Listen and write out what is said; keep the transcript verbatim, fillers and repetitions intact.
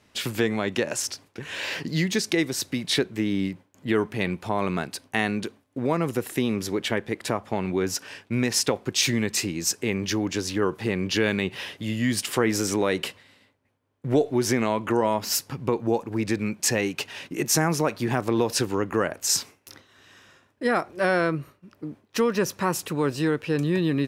for being my guest. You just gave a speech at the European Parliament, and one of the themes which I picked up on was missed opportunities in Georgia's European journey. You used phrases like, what was in our grasp, but what we didn't take. It sounds like you have a lot of regrets. Yeah, um, Georgia's path towards European Union